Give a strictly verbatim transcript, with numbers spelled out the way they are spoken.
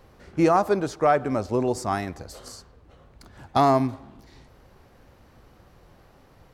He often described them as little scientists. Um,